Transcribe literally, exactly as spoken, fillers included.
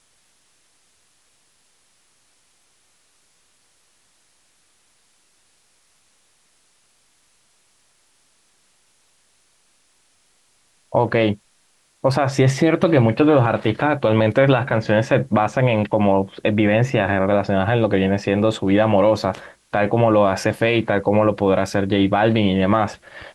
Ok. O sea, sí es cierto que muchos de los artistas actualmente las canciones se basan en como eh, vivencias eh, relacionadas en lo que viene siendo su vida amorosa, tal como lo hace Feid, tal como lo podrá hacer J Balvin y demás.